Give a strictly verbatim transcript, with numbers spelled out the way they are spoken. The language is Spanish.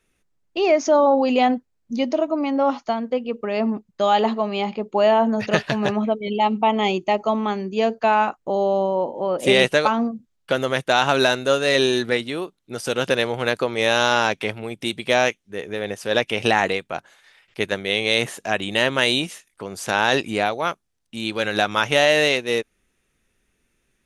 Y eso, William, yo te recomiendo bastante que pruebes mu- todas las comidas que puedas. Nosotros comemos también la empanadita con mandioca o, o Sí, el esta, pan. cuando me estabas hablando del vellú, nosotros tenemos una comida que es muy típica de, de Venezuela, que es la arepa, que también es harina de maíz con sal y agua. Y bueno, la magia de, de